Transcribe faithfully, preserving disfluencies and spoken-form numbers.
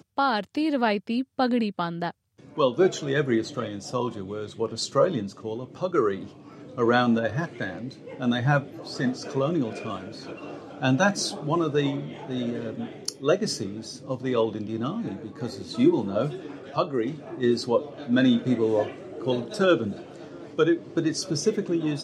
ਭਾਰਤੀ ਰਵਾਇਤੀ ਪਗੜੀ ਪਾਉਂਦਾ। Well, virtually every Australian soldier wears what Australians call a puggaree around their hatband, and they have since colonial times. And that's one of the, the um, legacies of the old Indian Army, because as you will know, puggaree is what many people call a turban. But, it, but it's specifically used